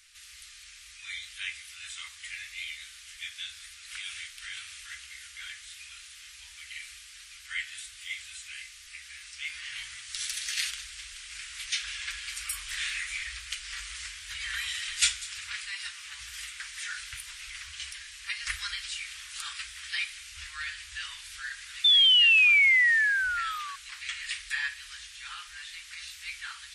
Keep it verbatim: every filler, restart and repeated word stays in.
We thank you for this opportunity to, to do business with the County of Brown and pray for your guidance and wisdom in what we do. We pray this in Jesus' name. Amen. Amen.